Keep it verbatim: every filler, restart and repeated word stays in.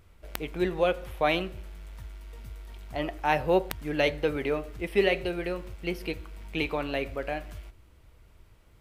It will work fine, and I hope you like the video. If you like the video, please click, click on like button.